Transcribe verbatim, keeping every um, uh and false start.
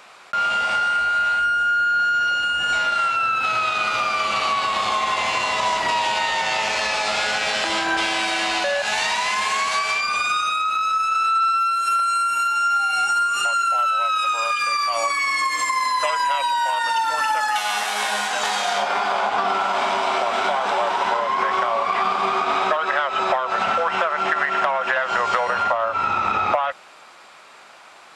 Garden House Apartments, four seven two East College Avenue, building fire.